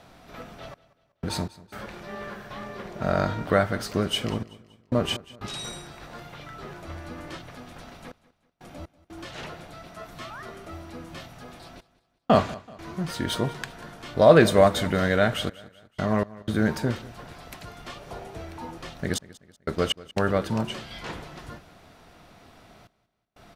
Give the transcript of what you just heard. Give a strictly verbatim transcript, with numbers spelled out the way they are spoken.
Some uh, graphics glitch. It wouldn't much. Oh, that's useful. A lot of these rocks are doing it actually. I want to do it too. I guess a glitch. Don't worry about too much.